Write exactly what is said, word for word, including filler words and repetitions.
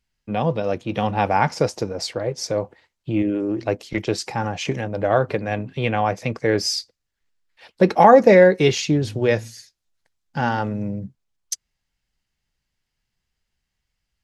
know that like you don't have access to this, right? So you like you're just kind of shooting in the dark. And then, you know, I think there's like, are there issues with um